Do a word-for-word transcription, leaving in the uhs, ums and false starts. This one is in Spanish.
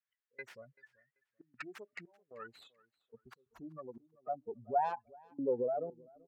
Esa. Incluso Clone Wars, porque sí no lo visto tanto, ya lograron